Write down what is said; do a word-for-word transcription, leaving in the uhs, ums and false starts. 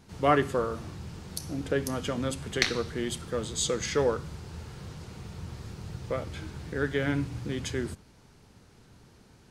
body fur. Won't take much on this particular piece because it's so short. But here again, need to